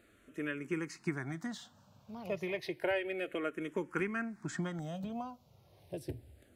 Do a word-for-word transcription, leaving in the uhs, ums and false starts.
την ελληνική λέξη κυβερνήτης. Μάλιστα. Και τη λέξη crime είναι το λατινικό crimen, που σημαίνει έγκλημα. Έτσι.